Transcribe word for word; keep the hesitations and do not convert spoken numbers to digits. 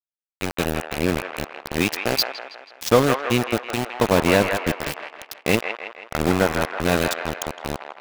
Interacciones vistas sobre cinco variables de tres, ¿eh? Algunas relacionadas con